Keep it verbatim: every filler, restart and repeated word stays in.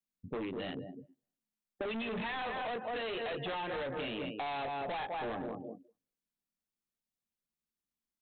breathe in. So when you have, let's say, a genre of game, uh, platform,